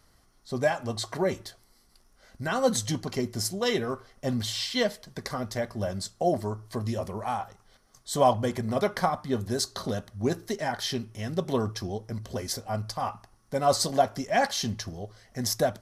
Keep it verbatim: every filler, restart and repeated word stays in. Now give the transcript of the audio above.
So that looks great. Now let's duplicate this later and shift the contact lens over for the other eye. So I'll make another copy of this clip with the action and the blur tool and place it on top. Then I'll select the action tool and step